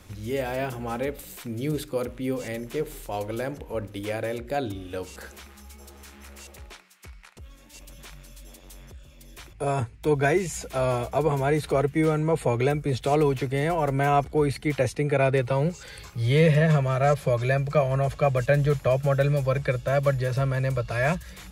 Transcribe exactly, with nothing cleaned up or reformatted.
ये आया हमारे न्यू स्कॉर्पियो एन के फॉग लैंप और डी आर एल का लुक। Uh, तो गाइस uh, अब हमारी स्कॉर्पियो एन में फॉग लैंप इंस्टॉल हो चुके हैं और मैं आपको इसकी टेस्टिंग करा देता हूँ। ये है हमारा फॉग लैंप का ऑन ऑफ का बटन जो टॉप मॉडल में वर्क करता है, बट जैसा मैंने बताया